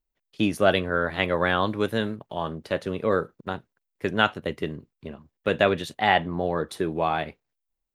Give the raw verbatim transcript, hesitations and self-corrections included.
he's letting her hang around with him on Tatooine or not 'cause not that they didn't, you know, but that would just add more to why